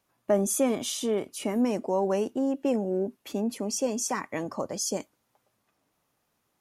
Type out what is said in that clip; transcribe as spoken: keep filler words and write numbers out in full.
本县是全美国唯一并无贫穷线下人口的县。